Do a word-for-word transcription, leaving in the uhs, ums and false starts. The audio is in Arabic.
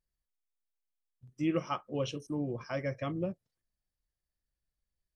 اديله حقه واشوف له حاجه كامله.